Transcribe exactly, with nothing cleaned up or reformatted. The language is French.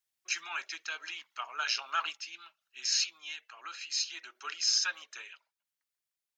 Le document est établi par l'agent maritime et signé par l'officier de police sanitaire.